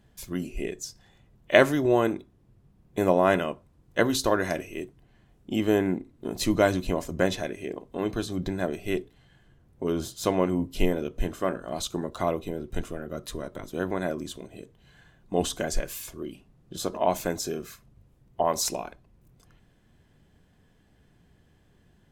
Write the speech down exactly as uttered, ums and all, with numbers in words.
three hits. Everyone in the lineup, every starter had a hit. Even you know, two guys who came off the bench had a hit. The only person who didn't have a hit was someone who came as a pinch runner. Oscar Mercado came as a pinch runner, got two at-bats. But everyone had at least one hit. Most guys had three. Just an offensive onslaught.